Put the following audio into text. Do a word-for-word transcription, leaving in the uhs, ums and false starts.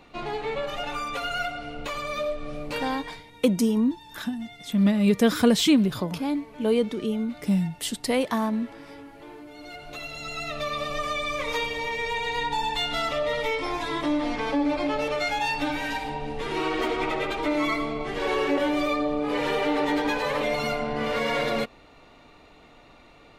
עדים. שהם יותר חלשים לכאורה. כן, לא ידועים. כן. פשוטי עם.